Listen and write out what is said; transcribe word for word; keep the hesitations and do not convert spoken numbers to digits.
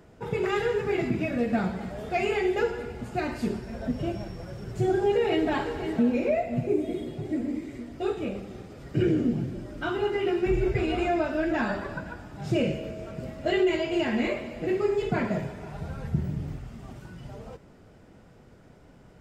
പിന്നാലൊന്നും പേടിപ്പിക്കരുത് കേട്ടോ. കൈ രണ്ടും സ്റ്റാച്ചു. ഓക്കെ, ചെറുതിന് വേണ്ട. ഓക്കെ, അവരത് ഇടുമ്പോ എനിക്ക് പേടിയാവും, അതുകൊണ്ടാവും. ശരി, ഒരു മെലഡിയാണ്, ഒരു കുഞ്ഞിപ്പാട്ട്.